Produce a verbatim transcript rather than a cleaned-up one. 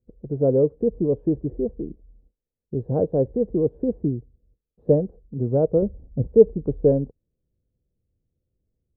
En toen zei hij ook, fifty was fifty fifty. Dus hij zei fifty was fifty cent, de rapper, en fifty percent